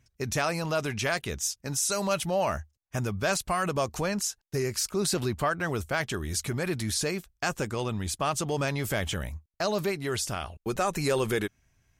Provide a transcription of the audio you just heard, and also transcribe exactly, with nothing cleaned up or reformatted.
Italian leather jackets, and so much more. And the best part about Quince, they exclusively partner with factories committed to safe, ethical, and responsible manufacturing. Elevate your style without the elevated...